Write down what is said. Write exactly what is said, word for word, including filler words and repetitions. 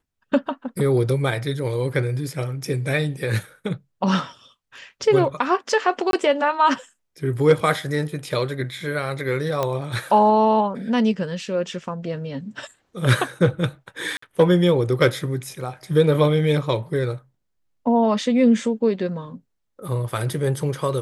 因为我都买这种了，我可能就想简单一点，哦，这不会花，个啊，这还不够简单吗？就是不会花时间去调这个汁啊，这个料啊。哦，那你可能适合吃方便面。方便面我都快吃不起了，这边的方便面好贵了。哦，是运输贵，对吗？嗯，反正这边中超的